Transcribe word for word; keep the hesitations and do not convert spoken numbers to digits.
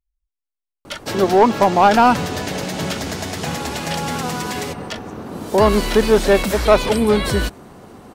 Hier wohnt von meiner. Und bitte ist jetzt etwas ungünstig.